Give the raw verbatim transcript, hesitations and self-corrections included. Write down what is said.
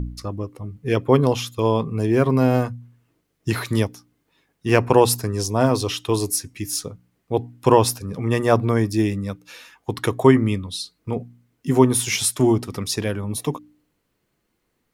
об этом. Я понял, что, наверное, их нет. Я просто не знаю, за что зацепиться. Вот просто не у меня ни одной идеи нет. Вот какой минус? Ну, его не существует в этом сериале. Он настолько